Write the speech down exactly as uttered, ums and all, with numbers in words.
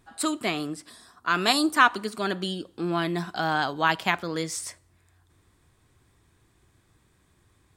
two things. Our main topic is going to be on uh, why capitalists